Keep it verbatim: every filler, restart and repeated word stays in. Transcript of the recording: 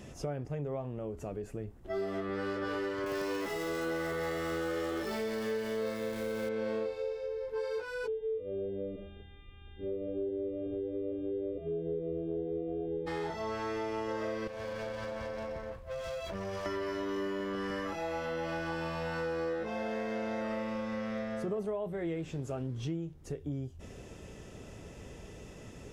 Sorry, I'm playing the wrong notes, obviously. So those are all variations on G to E.